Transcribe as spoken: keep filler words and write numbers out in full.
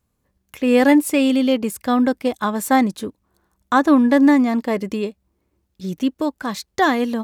Clearance സെയിലിലെ discount ഒക്കെ അവസാനിച്ചു. അത് ഉണ്ടെന്നാ ഞാൻ കരുതിയെ. ഇതിപ്പോ കഷ്ടായല്ലോ.